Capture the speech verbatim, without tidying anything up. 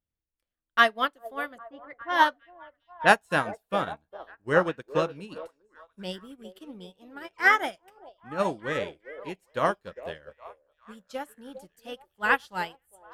I want to form a secret club. That sounds fun. Where would the club meet? Maybe we can meet in my attic. No way. It's dark up there. We just need to take flashlights.